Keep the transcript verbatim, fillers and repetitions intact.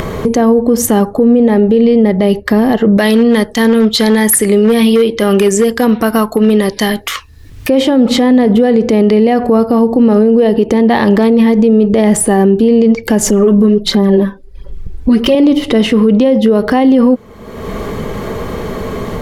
huku saa kumi na mbili na dakika arobaini na tano mchana asilimia hiyo itaongezeka mpaka kumi na tatu. Kesho mchana jua litaendelea kuwaka huku mawingu yakitanda angani hadi mida ya saa mbili kasorobo mchana. Wikendi tutashuhudia jua kali huku